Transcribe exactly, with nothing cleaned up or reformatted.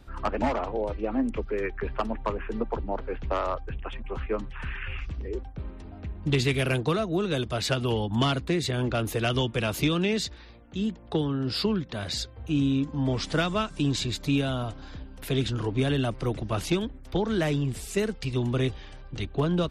a demora o adiamento que, que estamos padecendo por mor desta, desta situación. Eh, Desde que arrancó la huelga el pasado martes se han cancelado operaciones y consultas y mostraba, insistía Félix Rubial en la preocupación por la incertidumbre de cuándo